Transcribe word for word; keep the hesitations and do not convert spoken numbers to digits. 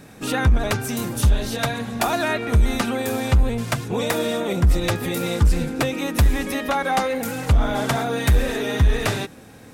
Shine my teeth, shine, shine. All I do is win, win, win, win, win, win till infinity. Negativity far away, far away.